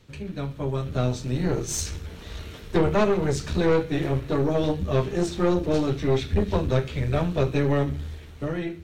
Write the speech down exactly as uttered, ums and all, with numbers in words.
Kingdom for one thousand years. They were not always clear the, of the role of Israel, role of Jewish people in that kingdom, but they were very